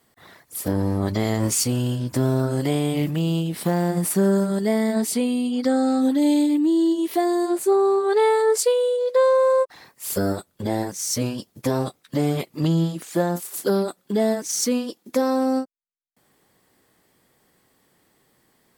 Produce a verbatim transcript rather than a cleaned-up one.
ソラシドレミファソラシドレミファソラシドソラシドレミファソラシド